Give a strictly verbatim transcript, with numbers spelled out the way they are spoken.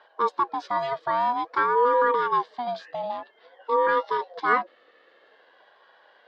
Este episodio fue dedicado en memoria de Phil Stiller y Michael Clark.